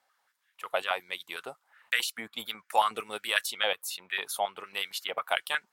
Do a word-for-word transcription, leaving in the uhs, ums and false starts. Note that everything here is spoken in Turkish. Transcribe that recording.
Çok acayibime gidiyordu. beş büyük ligin puan durumunu bir açayım. Evet, şimdi son durum neymiş diye bakarken